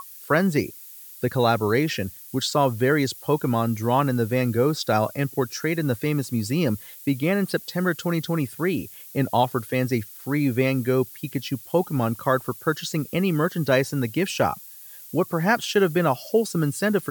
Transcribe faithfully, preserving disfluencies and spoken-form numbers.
Frenzy, the collaboration, which saw various Pokemon drawn in the Van Gogh style and portrayed in the famous museum, began in September twenty twenty-three and offered fans a free Van Gogh Pikachu Pokemon card for purchasing any merchandise in the gift shop. What perhaps should have been a wholesome incentive for